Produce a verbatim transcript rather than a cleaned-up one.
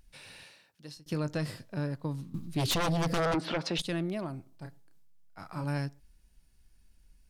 v deseti letech jako většina lidí takovou menstruaci ještě neměla, tak, ale